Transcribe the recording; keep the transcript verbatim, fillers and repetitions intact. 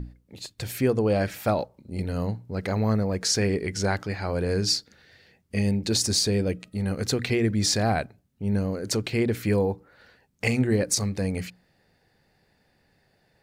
to feel the way I felt, you know, like I want to like say exactly how it is. And just to say like, you know, it's okay to be sad. You know, it's okay to feel angry at something if